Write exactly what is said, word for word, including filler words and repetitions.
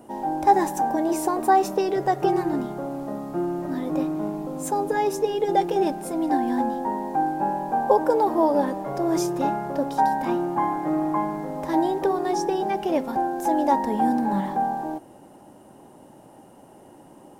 ただそこに存在しているだけなのに、まるで存在しているだけで罪のように。僕の方がどうしてと聞きたい。他人と同じでいなければ罪だというのなら、